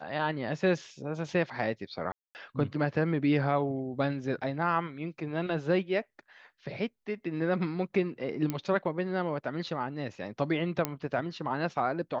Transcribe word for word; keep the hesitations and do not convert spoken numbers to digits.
يعني اساس اساسيه في حياتي بصراحه. مم. كنت مهتم بيها وبنزل، اي نعم، يمكن انا زيك في حته ان انا ممكن المشترك ما بين ان انا ما بتعاملش مع الناس. يعني طبيعي انت ما بتتعاملش مع ناس على الاقل بتوع